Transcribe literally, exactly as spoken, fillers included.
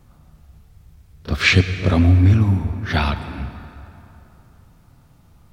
To vše pro mou milou žádnou.